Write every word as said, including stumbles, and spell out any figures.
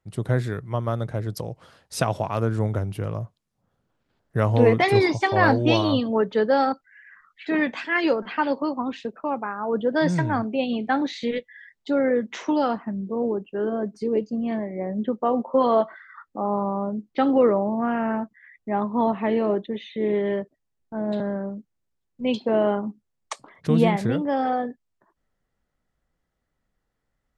就开始慢慢的开始走下滑的这种感觉了。然后对，但是香港电影，我觉得就是它有它的辉煌时刻吧。我觉得香港电影当时就是出了很多我觉得极为惊艳的人，就包括呃张国荣啊，然后还有就是嗯、呃、那个演那个